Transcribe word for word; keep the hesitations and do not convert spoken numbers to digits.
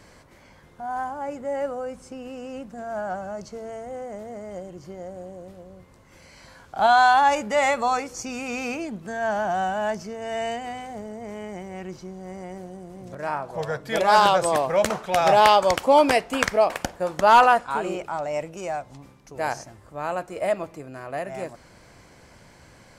Aj, devojcina Đerđe, aj, devojcina Đerđe. Bravo, koga ti bravo, da si promukla. Bravo, kome ti pro... Hvala ti. Ali alergija, čuo sam. Da, hvala ti, emotivna alergija.